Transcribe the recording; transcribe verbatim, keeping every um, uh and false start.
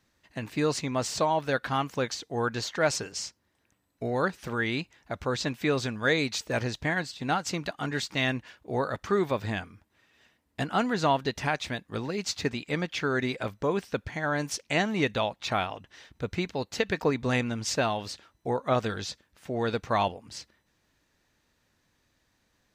and feels he must solve their conflicts or distresses. Or three, a person feels enraged that his parents do not seem to understand or approve of him. An unresolved attachment relates to the immaturity of both the parents and the adult child, but people typically blame themselves or others for the problems.